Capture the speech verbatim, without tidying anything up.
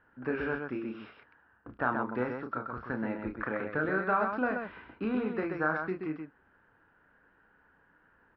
držati ih tamo gdje su kako se ne bi kretali odatle ili da ih zaštiti